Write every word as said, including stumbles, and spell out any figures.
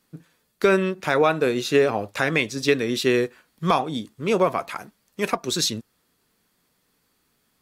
跟台湾的一些哦台美之间的一些贸易没有办法谈，因为它不是行。